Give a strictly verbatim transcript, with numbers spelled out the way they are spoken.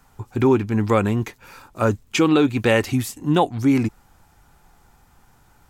had already been running. Uh, John Logie Baird, who's not really